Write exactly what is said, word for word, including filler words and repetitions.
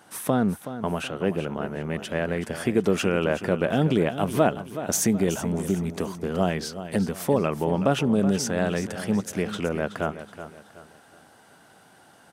פאן, ממש הרגע למען האמת שהיה להיט הכי גדול של הלהקה באנגליה, אבל הסינגל המוביל מתוך The Rise and the Fall, אלבום הבא של מדנס, היה להיט הכי מצליח של הלהקה.